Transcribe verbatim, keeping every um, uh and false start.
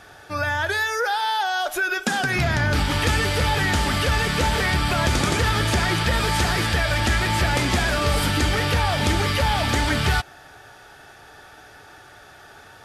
Let it roll to the very end. We're gonna get it, we're gonna get it, but we'll never change, never change, never gonna change at all. So here we go, here we go, here we go.